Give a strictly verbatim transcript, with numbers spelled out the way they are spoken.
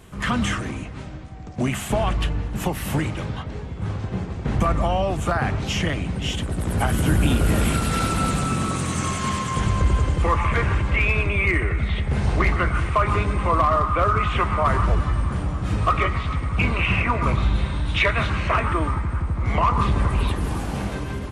country. We fought for freedom. But all that changed after E-Day. For fifteen years, we've been fighting for our very survival against inhuman, genocidal monsters.